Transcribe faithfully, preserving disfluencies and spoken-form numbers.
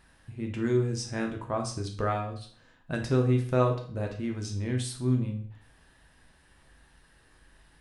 He drew his hand across his brows until he felt that he was near swooning.